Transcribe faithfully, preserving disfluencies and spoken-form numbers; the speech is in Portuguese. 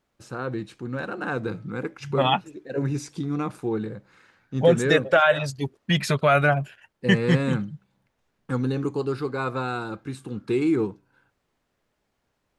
sabe? Tipo, não era nada. Não era, tipo, era um, Nossa, ris- era um risquinho na folha. quantos Entendeu? detalhes do pixel quadrado. É. Eu me lembro quando eu jogava Priston Tale.